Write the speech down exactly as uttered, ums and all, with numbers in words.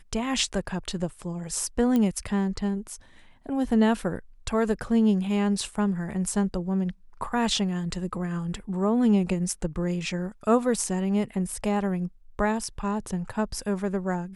dashed the cup to the floor, spilling its contents, and with an effort tore the clinging hands from her and sent the woman crashing onto the ground, rolling against the brazier, oversetting it and scattering brass pots and cups over the rug.